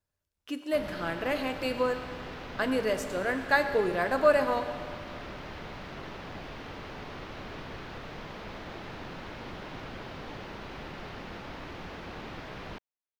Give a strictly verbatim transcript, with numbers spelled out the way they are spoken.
कितलें घाण रे हें टेबल आनी रेस्टॉरंट काय कोयरा डबो रे हो.